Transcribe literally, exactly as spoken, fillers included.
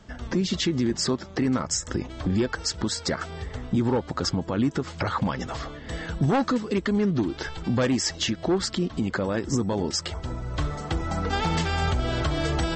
тысяча девятьсот тринадцатый, век спустя. Европа космополитов Рахманинов. Волков рекомендует: Борис Чайковский и Николай Заболоцкий.